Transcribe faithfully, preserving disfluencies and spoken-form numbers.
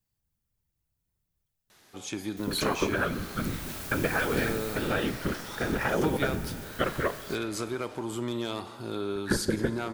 W jednym czasie powiat zawiera porozumienia z gminami.